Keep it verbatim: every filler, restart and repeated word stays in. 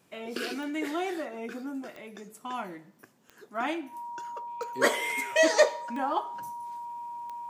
egg, and then they lay the egg, and then the egg gets hard. Right? No?